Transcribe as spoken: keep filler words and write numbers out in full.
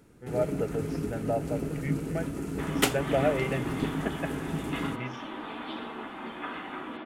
var da tabii sizden daha farklı. Büyük ihtimal sizden daha eğlenceli.